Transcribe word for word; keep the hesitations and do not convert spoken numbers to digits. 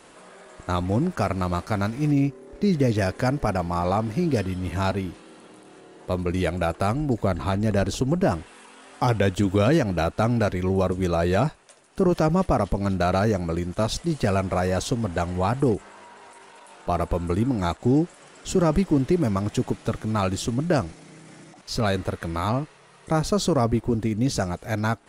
Namun karena makanan ini dijajakan pada malam hingga dini hari, pembeli yang datang bukan hanya dari Sumedang, ada juga yang datang dari luar wilayah, terutama para pengendara yang melintas di Jalan Raya Sumedang Wado. Para pembeli mengaku surabi kunti memang cukup terkenal di Sumedang. Selain terkenal, rasa surabi kunti ini sangat enak